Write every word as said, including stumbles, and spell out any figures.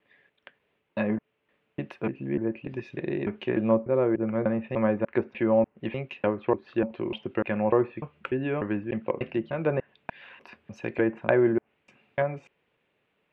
I it's a little bit this is okay, not that I will do anything like that, because if you want, you think I will try to see how to watch the second one video, this is important. Click and then second I will do seconds.